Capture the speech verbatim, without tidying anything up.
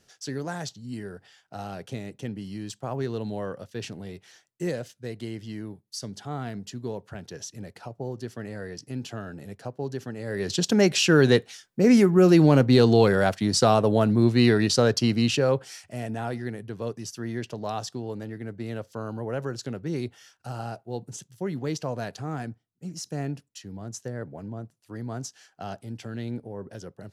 So your last year uh, can, can be used probably a little more efficiently if they gave you some time to go apprentice in a couple different areas, intern in a couple different areas, just to make sure that maybe you really want to be a lawyer after you saw the one movie or you saw the T V show, and now you're going to devote these three years to law school, and then you're going to be in a firm or whatever it's going to be. Uh, well, before you waste all that time, maybe spend two months there, one month, three months, uh, interning or as an